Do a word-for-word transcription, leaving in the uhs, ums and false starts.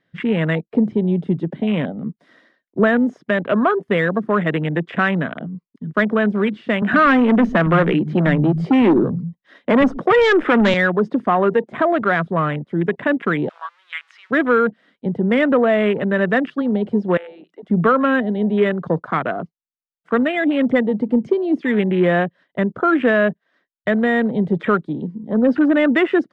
Oceanic continued to Japan. Lenz spent a month there before heading into China. Frank Lenz reached Shanghai in December of eighteen ninety-two. And his plan from there was to follow the telegraph line through the country along the Yangtze River into Mandalay and then eventually make his way to Burma and India and Kolkata. From there, he intended to continue through India and Persia and then into Turkey. And this was an ambitious